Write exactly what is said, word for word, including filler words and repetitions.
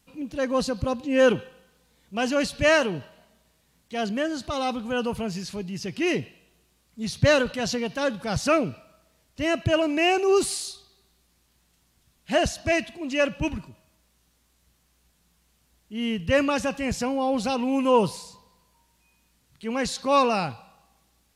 entregou seu próprio dinheiro. Mas eu espero que as mesmas palavras que o vereador Francisco disse aqui, espero que a secretária de Educação tenha pelo menos respeito com o dinheiro público e dê mais atenção aos alunos, que uma escola